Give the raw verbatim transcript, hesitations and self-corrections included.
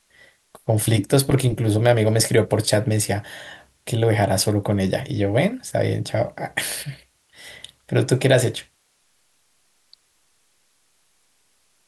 Conflictos porque incluso mi amigo me escribió por chat, me decía que lo dejara solo con ella. Y yo, bueno, está bien, chao. Ah, pero tú, ¿qué le has hecho?